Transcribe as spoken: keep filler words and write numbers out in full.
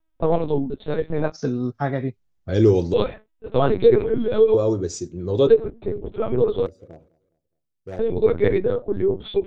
برضه بتشاركني نفس الحاجه دي. حلو والله. طبعا الجري مهم قوي قوي قوي، بس الموضوع ده كنت بعمله وانا صغير. يعني موضوع الجري ده كل يوم الصبح